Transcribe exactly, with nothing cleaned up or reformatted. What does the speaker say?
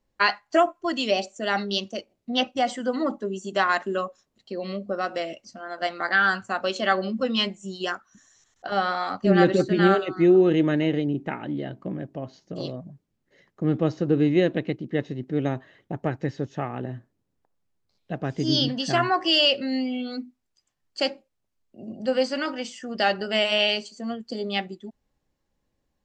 Ah, troppo diverso l'ambiente. Mi è piaciuto molto visitarlo, perché comunque, vabbè, sono andata in vacanza, poi c'era comunque mia zia, eh, che è Quindi una la tua opinione è persona... più rimanere in Italia come Sì, posto, come posto dove vivere perché ti piace di più la, la parte sociale, la parte di sì, vita. diciamo che mh, c'è- dove sono cresciuta, dove ci sono tutte le mie abitudini,